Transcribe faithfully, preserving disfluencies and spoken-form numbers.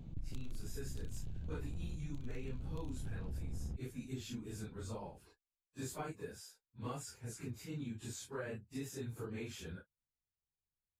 team's assistance, but the E U may impose penalties if the issue isn't resolved. Despite this, Musk has continued to spread disinformation